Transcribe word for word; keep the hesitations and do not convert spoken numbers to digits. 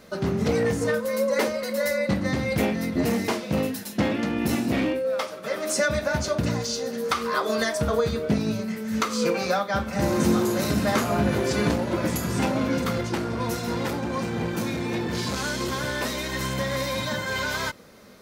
Tell me about your passion. I won't ask for where you've been. Shit, we all got past. My main back on the juice.